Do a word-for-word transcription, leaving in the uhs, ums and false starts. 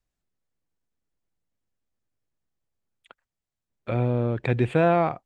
آه كدفاع،